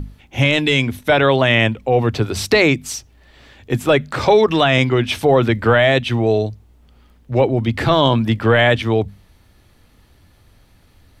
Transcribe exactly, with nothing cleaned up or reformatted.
handing federal land over to the states. It's like code language for the gradual, what will become the gradual